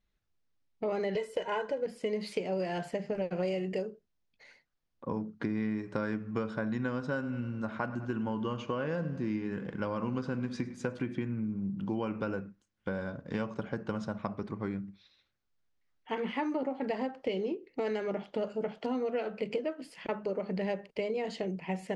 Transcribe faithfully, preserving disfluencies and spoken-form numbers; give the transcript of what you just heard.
هو انا لسه قاعده، بس نفسي قوي اسافر اغير جو. اوكي طيب خلينا مثلا نحدد الموضوع شوية. انت لو هنقول مثلا نفسك تسافري فين جوه البلد، فايه اكتر حتة مثلا حابة تروحيها؟ انا حابه اروح دهب تاني، وانا ما رحت رحتها مره قبل كده، بس حابه اروح دهب تاني عشان بحس